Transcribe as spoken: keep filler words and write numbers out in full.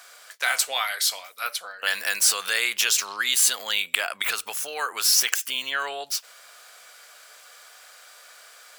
That's why I saw it. That's right. And and so they just recently got, because before it was sixteen-year-olds.